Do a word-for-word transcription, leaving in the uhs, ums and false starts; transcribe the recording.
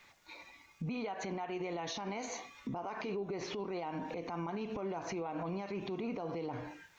Bilatzen ari dela esanez, badakigu gezurrean eta manipulazioan oinarriturik daudela.